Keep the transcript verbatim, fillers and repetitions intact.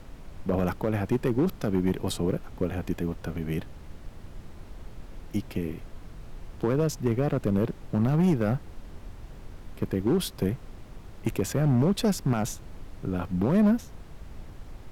bajo las cuales a ti te gusta vivir o sobre las cuales a ti te gusta vivir, y que puedas llegar a tener una vida que te guste y que sean muchas más las buenas